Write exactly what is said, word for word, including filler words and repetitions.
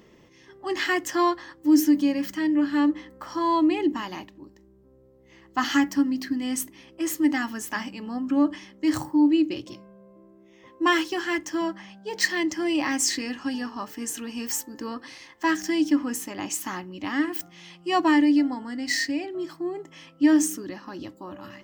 اون حتی وضو گرفتن رو هم کامل بلد بود و حتی میتونست اسم دوازده امام رو به خوبی بگه. محیا حتی یه چند تایی از شعرهای حافظ رو حفظ بود و وقتایی که حوصله‌اش سر میرفت یا برای مامانش شعر میخوند یا سوره های قرآن.